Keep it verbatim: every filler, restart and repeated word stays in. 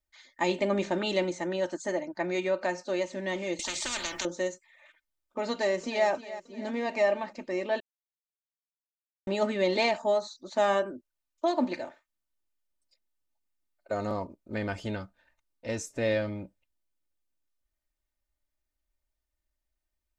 Ahí tengo mi familia, mis amigos, etcétera. En cambio, yo acá estoy hace un año y estoy sola. Entonces, por eso te decía, no me iba a quedar más que pedirle a los amigos viven lejos, o sea, todo complicado. Pero no, me imagino. Este,